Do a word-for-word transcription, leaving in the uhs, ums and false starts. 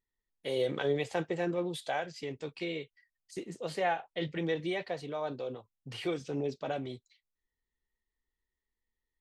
Eh, a mí me está empezando a gustar, siento que, sí, o sea, el primer día casi lo abandono, digo, esto no es para mí.